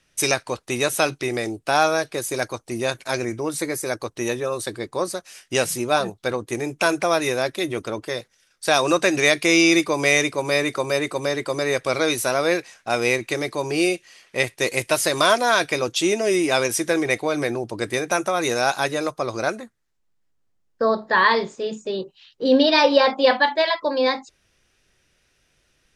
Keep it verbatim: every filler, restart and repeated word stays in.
Si las costillas salpimentadas, que si la costilla agridulce, que si la costilla yo no sé qué cosa, y así van. Pero tienen tanta variedad que yo creo que, o sea, uno tendría que ir y comer y comer y comer y comer y comer y después revisar a ver, a ver qué me comí este, esta semana, a que lo chino y a ver si terminé con el menú, porque tiene tanta variedad allá en los Palos Grandes. Total, sí, sí. Y mira, y a ti, aparte de la comida